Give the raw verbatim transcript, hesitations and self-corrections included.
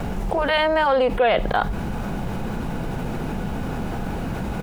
กูได้เมลรีเกรดอะ